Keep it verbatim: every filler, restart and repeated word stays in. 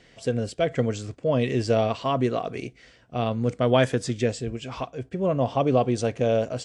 end of the spectrum, which is the point, is uh, Hobby Lobby, um, which my wife had suggested. Which, if people don't know, Hobby Lobby is like a, a